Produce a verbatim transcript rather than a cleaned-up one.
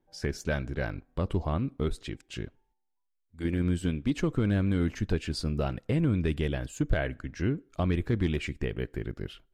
Seslendiren Batuhan Özçiftçi. Günümüzün birçok önemli ölçüt açısından en önde gelen süper gücü Amerika Birleşik Devletleri'dir.